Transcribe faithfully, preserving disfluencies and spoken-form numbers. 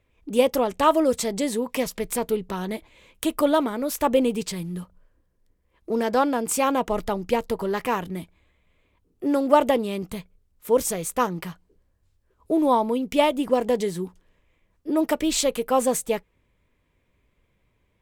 Dietro al tavolo c'è Gesù che ha spezzato il pane, che con la mano sta benedicendo. Una donna anziana porta un piatto con la carne. Non guarda niente, forse è stanca. Un uomo in piedi guarda Gesù. Non capisce che cosa stia